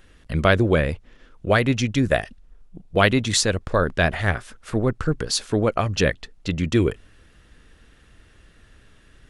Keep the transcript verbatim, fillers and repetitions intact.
And by the way, why did you do that? Why did you set apart that half? For what purpose? For what object did you do it?